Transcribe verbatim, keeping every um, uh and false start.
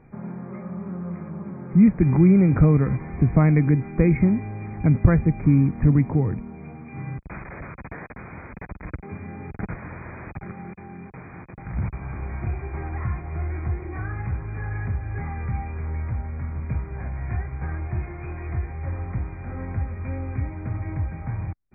Use the green encoder to find a good station and press the key to record.